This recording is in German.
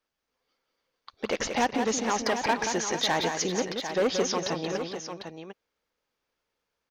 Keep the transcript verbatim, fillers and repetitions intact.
Mit Expertenwissen aus der Praxis entscheidet sie mit, welches Unternehmen